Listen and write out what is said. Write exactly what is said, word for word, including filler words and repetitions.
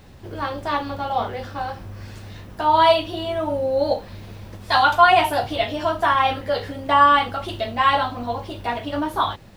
ล้างจานมาตลอดเลยค่ะก้อยพี่รู้แต่ว่าก้อยอย่าเสิร์ฟผิดอะพี่เข้าใจมันเกิดขึ้นได้มันก็ผิดกันได้บางคนเขาก็ผิดกันแต่พี่ก็มาสอน